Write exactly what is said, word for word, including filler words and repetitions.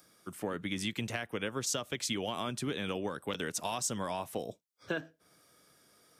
for it, because you can tack whatever suffix you want onto it and it'll work, whether it's awesome or awful.